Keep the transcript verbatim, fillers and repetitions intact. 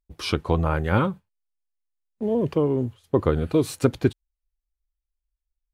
przekonania, no to spokojnie, to sceptyczne.